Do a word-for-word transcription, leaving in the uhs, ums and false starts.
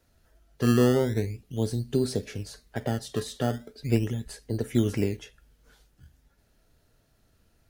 The lower wing was in two sections attached to stub winglets in the fuselage.